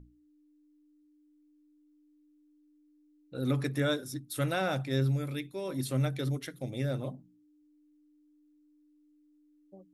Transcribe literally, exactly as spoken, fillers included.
Es lo que te iba a decir. Suena a que es muy rico y suena a que es mucha comida, ¿no?